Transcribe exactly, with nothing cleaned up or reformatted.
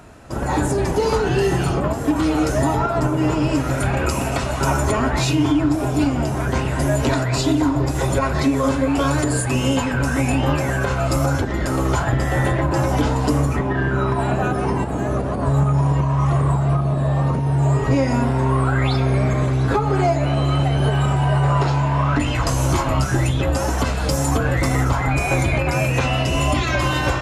That's the thing, you really part of me. I got you, yeah. Got you, got you under my skin.